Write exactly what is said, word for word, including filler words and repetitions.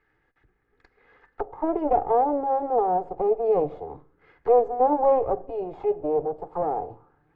According to all known laws of aviation, there is no way a bee should be able to fly.